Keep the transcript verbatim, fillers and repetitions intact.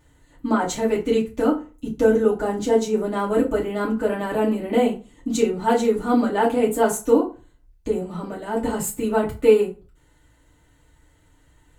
माझ्या व्यतिरिक्त इतर लोकांच्या जीवनावर परिणाम करणारा निर्णय जेव्हा जेव्हा मला घ्यायचा असतो, तेव्हा मला धास्ती वाटते.